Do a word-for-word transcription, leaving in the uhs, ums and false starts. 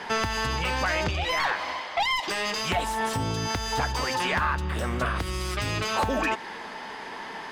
niech поймия, есть такой диагноз. Хули.